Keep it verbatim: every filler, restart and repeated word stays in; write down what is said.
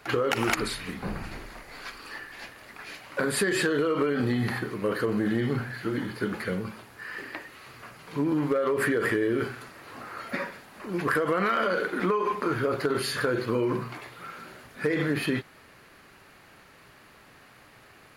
דואג לכספי. אני רוצה שהרב אני אומר כמה מילים, לא יותר מכמה. הוא בעל אופי אחר, ובכוונה לא, הייתה לו שיחה אתמול, הם ש...